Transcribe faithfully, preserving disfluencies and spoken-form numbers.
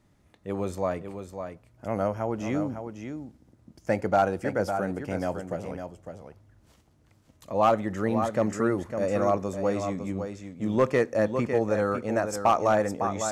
It was like, it was like, I don't know, how would you, know, how would you think about it if your best friend became Elvis Presley? Elvis Presley? A lot of your dreams come true in a lot of those ways. You, you, you look at, at people that are in that spotlight and you